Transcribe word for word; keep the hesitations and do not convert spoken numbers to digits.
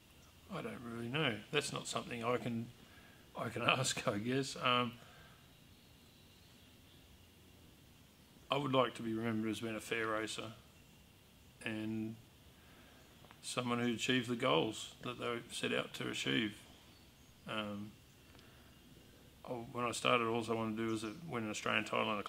I don't really know. That's not something I can I can ask, I guess. Um, I would like to be remembered as being a fair racer and someone who achieved the goals that they set out to achieve. Um, when I started, all I wanted to do was win an Australian title and a